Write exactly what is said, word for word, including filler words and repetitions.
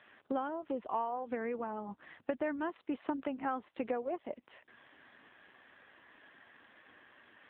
Love is all very well, but there must be something else to go with it.